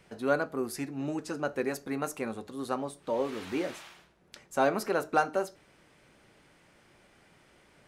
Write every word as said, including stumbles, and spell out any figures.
ayudan a producir muchas materias primas que nosotros usamos todos los días. Sabemos que las plantas